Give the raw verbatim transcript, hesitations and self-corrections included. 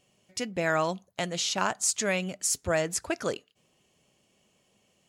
barrel and the shot string spreads quickly.